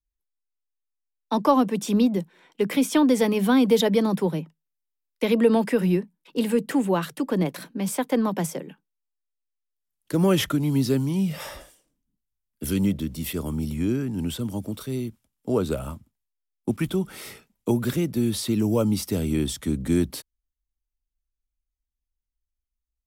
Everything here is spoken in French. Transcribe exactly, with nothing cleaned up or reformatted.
Encore un peu timide, le Christian des années vingt est déjà bien entouré. Terriblement curieux, il veut tout voir, tout connaître, mais certainement pas seul. Comment ai-je connu mes amis ? Venus de différents milieux, nous nous sommes rencontrés au hasard, ou plutôt au gré de ces lois mystérieuses que Goethe